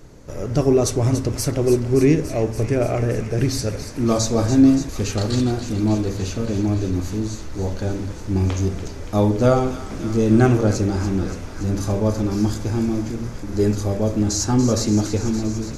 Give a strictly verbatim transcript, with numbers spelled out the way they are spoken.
دغه لاسوهنه ته په سټول ګوري او په دې اړه د ریسر لاسوهنه فشارونه اعمال فشار اعمال نفوذ واقعا موجود او دا د نن ورځې نه هم د انتخاباتو نه مخکې هم موجود د انتخاباتو نه سم لاسي مخکې هم موجود